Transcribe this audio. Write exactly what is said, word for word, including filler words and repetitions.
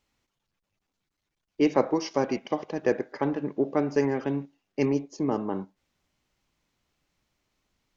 Eva Busch war die Tochter der bekannten Opernsängerin Emmy Zimmermann.